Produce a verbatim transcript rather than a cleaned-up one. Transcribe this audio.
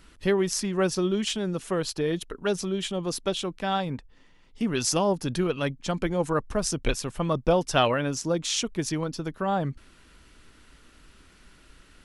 Here we see resolution in the first stage, but resolution of a special kind. He resolved to do it like jumping over a precipice or from a bell tower, and his legs shook as he went to the crime.